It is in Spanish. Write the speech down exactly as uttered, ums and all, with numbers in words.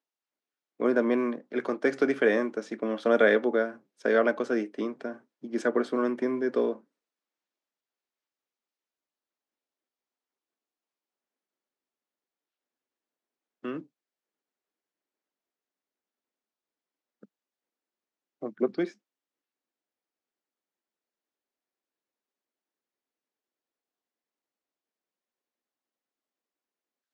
Bueno, y también el contexto es diferente, así como son otra época, se hablan cosas distintas, y quizá por eso uno no entiende todo. ¿Mm? ¿Un plot twist?